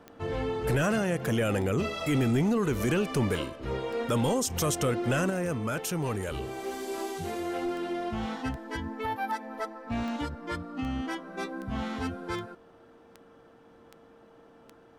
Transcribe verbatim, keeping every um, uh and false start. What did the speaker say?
ജ്ഞാനായ കല്യാണങ്ങൾ ഇനി നിങ്ങളുടെ വിരൽ തുമ്പിൽ. The most trusted Knanaya matrimonial.